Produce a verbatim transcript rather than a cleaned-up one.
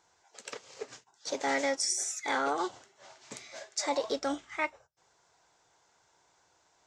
기다려주세요. 자리 이동할